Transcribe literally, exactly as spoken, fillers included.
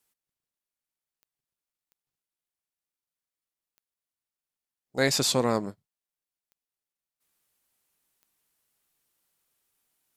Neyse sor abi.